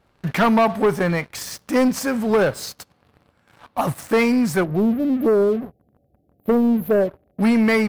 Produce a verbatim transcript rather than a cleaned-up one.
come up with an extensive list of things that we can do, things that we may